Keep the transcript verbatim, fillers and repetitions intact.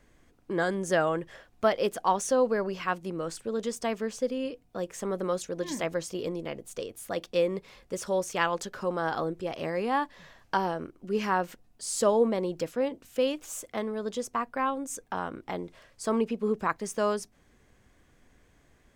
nun zone, but it's also where we have the most religious diversity, like some of the most religious hmm. diversity in the United States. Like in this whole Seattle, Tacoma, Olympia area, um, we have so many different faiths and religious backgrounds, um, and so many people who practice those.